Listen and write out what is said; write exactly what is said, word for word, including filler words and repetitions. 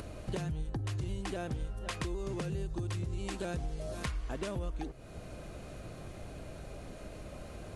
Jammy, ginger me, go wale go di nigga me. I don't walk it.